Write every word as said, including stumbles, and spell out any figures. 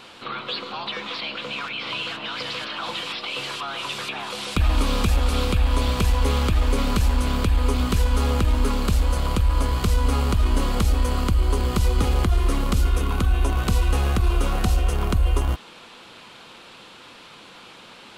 Groups of altered state theory see hypnosis as an altered state of mind for trance.